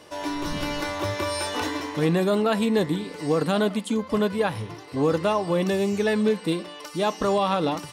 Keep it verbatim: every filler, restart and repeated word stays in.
वैनगंगा ही नदी वर्धा नदीची उपनदी आहे। वर्धा वैनगंगेला मिळते। या प्रवाहाला